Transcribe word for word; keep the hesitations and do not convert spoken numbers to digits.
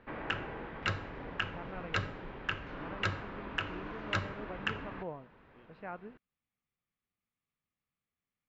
കർണാടകയിൽ കർണാടകത്തിൽ എന്ന് പറയുന്നത് വലിയൊരു സംഭവമാണ്. പക്ഷെ അത്